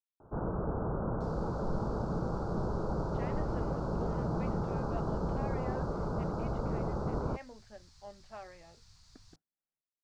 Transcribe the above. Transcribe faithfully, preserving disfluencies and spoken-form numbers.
Jamieson was born in Westover, Ontario and educated in Hamilton, Ontario.